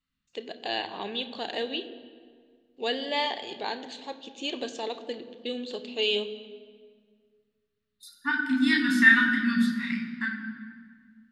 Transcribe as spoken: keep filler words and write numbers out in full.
تبقى عميقة قوي، ولا يبقى عندك صحاب كتير بس علاقتك بيهم سطحية؟ صحاب كتير بس علاقتي بيهم سطحية.